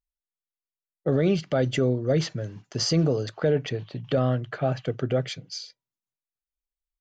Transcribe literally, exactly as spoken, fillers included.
Arranged by Joe Reisman, the single is credited to Don Costa Productions.